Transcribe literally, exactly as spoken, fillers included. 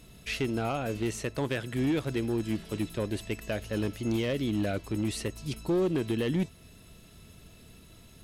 Sheena avait cette envergure, des mots du producteur de spectacle Alain Pignel. Il a connu cette icône de la lutte